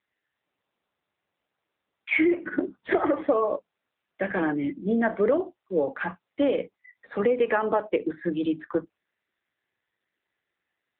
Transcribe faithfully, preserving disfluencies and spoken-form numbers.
そうそう。だからね、みんなブロックを買って、それで頑張って薄切り作っ